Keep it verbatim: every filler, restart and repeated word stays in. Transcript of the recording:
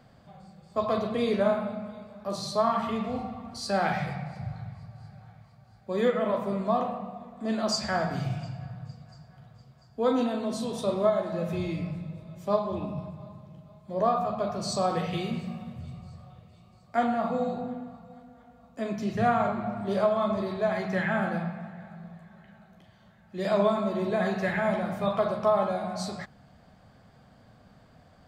فقد قيل الصاحب ساحب ويعرف المرء من أصحابه. ومن النصوص الواردة في فضل مرافقة الصالحين أنه امتثال لأوامر الله تعالى لأوامر الله تعالى فقد قال سبحانه